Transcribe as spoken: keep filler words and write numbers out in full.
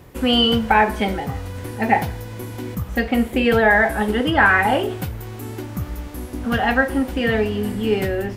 Me five to ten minutes. Okay, so concealer under the eye. Whatever concealer you use,